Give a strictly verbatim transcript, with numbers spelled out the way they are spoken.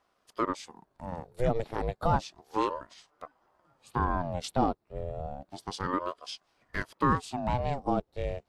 Αυτές βιομηχανικές βίλες στον ιστό της Θεσσαλονίκης. Αυτό σημαίνει ότι